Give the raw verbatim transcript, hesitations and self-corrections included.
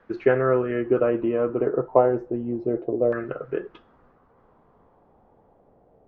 is generally a good idea, but it requires the user to learn a bit.